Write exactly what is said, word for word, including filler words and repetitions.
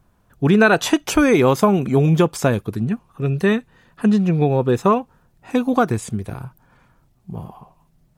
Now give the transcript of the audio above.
우리나라 최초의 여성 용접사였거든요. 그런데 한진중공업에서 해고가 됐습니다. 뭐